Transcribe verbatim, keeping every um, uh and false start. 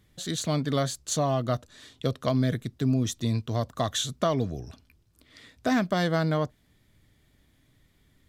islantilaiset saagat, jotka on merkitty muistiin tuhatkaksisataaluvulla. Tähän päivään ne ovat